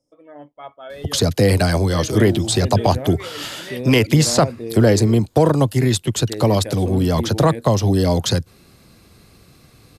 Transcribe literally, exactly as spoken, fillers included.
tehdään ja huijausyrityksiä tapahtuu netissä. Yleisimmin pornokiristykset, kalasteluhuijaukset, rakkaushuijaukset.